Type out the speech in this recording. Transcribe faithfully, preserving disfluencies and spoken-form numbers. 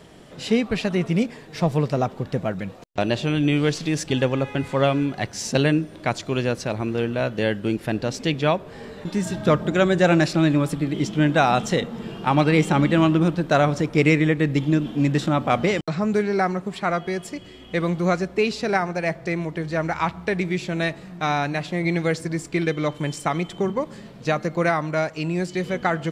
সেই পেশাতেই তিনি সফলতা লাভ করতে পারবেন। National university skill development forum excellent কাজ করে যাচ্ছে, আলহামদুলিল্লাহ, দে আর ডুইং ফ্যান্টাস্টিক জব। চট্টগ্রামে যারা ন্যাশনাল ইউনিভার্সিটির স্টুডেন্টরা আছে, আমাদের এই সামিটের মাধ্যমে হচ্ছে তারা হচ্ছে কেরিয়ার রিলেটেড দিক নির্দেশনা পাবে। আলহামদুলিল্লাহ আমরা খুব সাড়া পেয়েছি এবং দু হাজার তেইশ সালে আমাদের একটাই মোটিভ যে আমরা আটটা ডিভিশনে national university skill development summit করব, যাতে করে আমরা এনইউএসডিএফ এর কার্য